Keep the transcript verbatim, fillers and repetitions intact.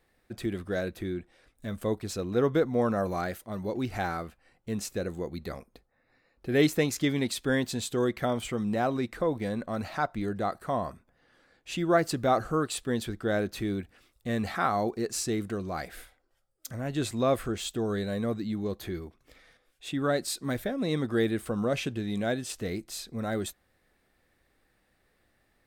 attitude of gratitude and focus a little bit more in our life on what we have instead of what we don't. Today's Thanksgiving experience and story comes from Natalie Kogan on happier dot com. She writes about her experience with gratitude and how it saved her life. And I just love her story, and I know that you will too. She writes, "My family immigrated from Russia to the United States when I was